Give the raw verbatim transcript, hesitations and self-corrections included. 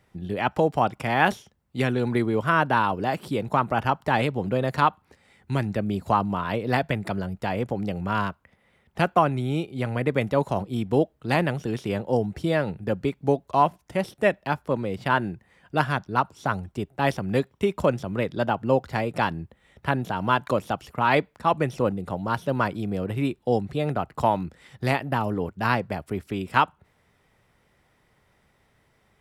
หรือ Apple Podcast อย่าลืมรีวิวห้าดาวและเขียนความประทับใจให้ผมด้วยนะครับมันจะมีความหมายและเป็นกำลังใจให้ผมอย่างมากถ้าตอนนี้ยังไม่ได้เป็นเจ้าของอีบุ๊กและหนังสือเสียงโอมเพียง The Big Book of Tested Affirmation รหัสลับสั่งจิตใต้สำนึกที่คนสำเร็จระดับโลกใช้กันท่านสามารถกด Subscribe เข้าเป็นส่วนหนึ่งของ Mastermind Email ได้ที่ โอมเพียง ดอท คอม และดาวน์โหลดได้แบบฟรีๆครับ